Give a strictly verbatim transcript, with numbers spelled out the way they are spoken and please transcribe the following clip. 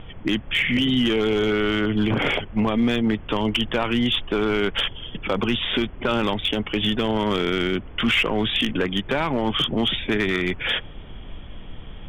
Et puis euh, le, moi-même étant guitariste, euh, Fabrice Setin, l'ancien président, euh, touchant aussi de la guitare, on, on s'est